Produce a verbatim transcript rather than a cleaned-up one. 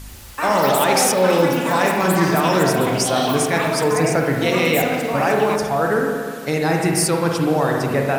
Oh, I sold five hundred dollars worth of stuff, and this guy sold six hundred. Yeah, yeah, yeah. But I worked harder, and I did so much more to get that